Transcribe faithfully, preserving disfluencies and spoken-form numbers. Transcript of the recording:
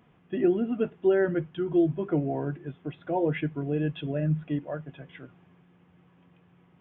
The Elizabeth Blair McDougall Book Award is for scholarship related to landscape architecture.